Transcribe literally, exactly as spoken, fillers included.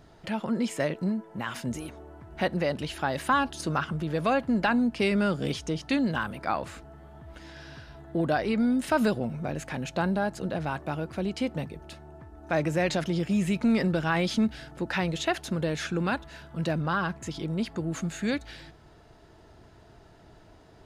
Und nicht selten nerven sie. Hätten wir endlich freie Fahrt, zu machen, wie wir wollten, dann käme richtig Dynamik auf. Oder eben Verwirrung, weil es keine Standards und erwartbare Qualität mehr gibt. Weil gesellschaftliche Risiken in Bereichen, wo kein Geschäftsmodell schlummert und der Markt sich eben nicht berufen fühlt,